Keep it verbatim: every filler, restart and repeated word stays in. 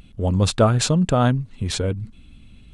"One must die sometime," he said.